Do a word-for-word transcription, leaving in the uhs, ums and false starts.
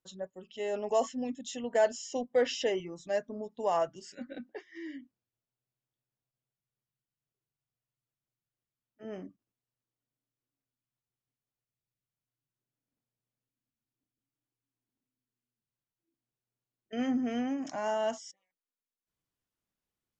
né? Porque eu não gosto muito de lugares super cheios, né? Tumultuados. Hum, uhum, ah, sim.